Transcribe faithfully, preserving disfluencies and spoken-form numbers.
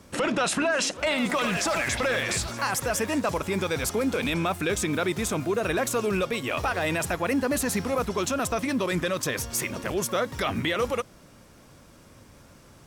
Ofertas flash en Colchón Express. Hasta setenta por ciento de descuento en Emma, Flex, Ingravity, Sonpura, Relax o Dunlopillo. Paga en hasta cuarenta meses y prueba tu colchón hasta ciento veinte noches. Si no te gusta, cámbialo por...